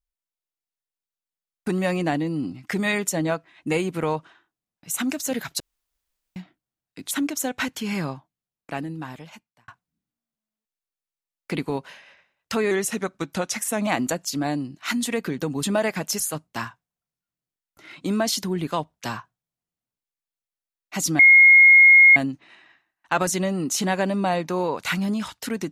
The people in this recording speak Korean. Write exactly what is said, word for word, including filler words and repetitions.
분명히 나는 금요일 저녁 내 입으로 삼겹살이 갑자기 삼겹살 파티해요 라는 말을 했다. 그리고 토요일 새벽부터 책상에 앉았지만 한 줄의 글도 못 주말에 같이 썼다. 입맛이 돌 리가 없다. 하지만 아버지는 지나가는 말도 당연히 허투루 듣지